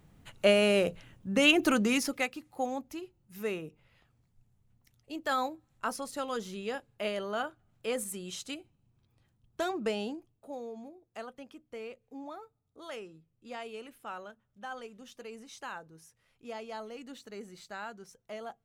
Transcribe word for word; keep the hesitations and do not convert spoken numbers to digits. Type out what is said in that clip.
É, dentro disso, o que é que Conte vê? Então, a sociologia, ela existe também como ela tem que ter uma lei. E aí ele fala da lei dos três estados. E aí a lei dos três estados, ela